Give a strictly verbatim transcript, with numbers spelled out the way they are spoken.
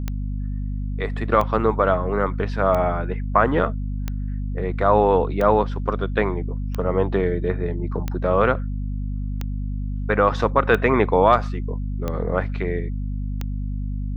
Estoy trabajando para una empresa de España, eh, que hago y hago soporte técnico, solamente desde mi computadora, pero soporte técnico básico, no, no es que